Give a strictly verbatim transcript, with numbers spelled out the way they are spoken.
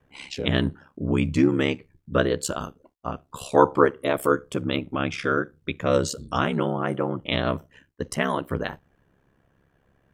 Sure. And we do make, but it's a, a corporate effort to make my shirt because I know I don't have the talent for that.